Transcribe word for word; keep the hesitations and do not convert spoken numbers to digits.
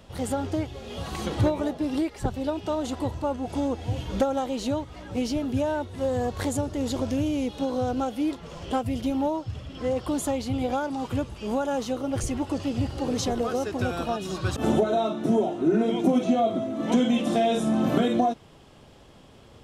Présenter pour le public, ça fait longtemps, je ne cours pas beaucoup dans la région et j'aime bien euh, présenter aujourd'hui pour euh, ma ville, la ville du Meaux, et conseil général, mon club. Voilà, je remercie beaucoup le public pour le chaleureux, pour le courage. Voilà pour le podium deux mille treize.